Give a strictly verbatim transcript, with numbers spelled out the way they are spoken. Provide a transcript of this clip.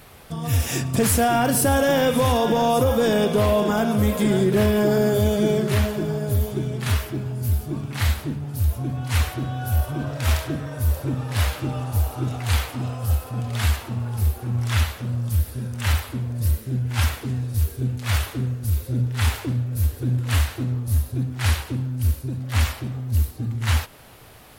پسر سر بابا رو به دامن میگیره،